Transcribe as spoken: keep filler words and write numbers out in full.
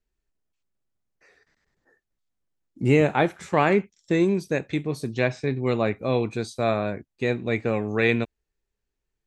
Yeah, I've tried things that people suggested were like, oh, just uh get like a random